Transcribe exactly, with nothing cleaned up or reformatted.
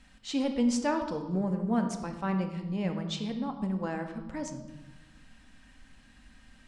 She had been startled more than once by finding her near when she had not been aware of her presence.